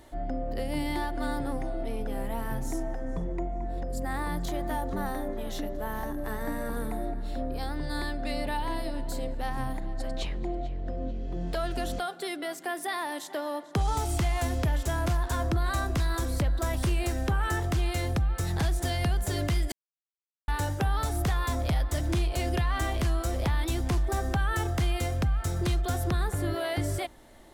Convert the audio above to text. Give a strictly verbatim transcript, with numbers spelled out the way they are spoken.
Ты обманул меня раз, значит обманешь и два. Я набираю тебя. Зачем? Только чтоб тебе сказать, что после каждого обмана все плохие парни остаются без дела. Просто я так не играю, я не кукла Барби, не пластмассовая сеть.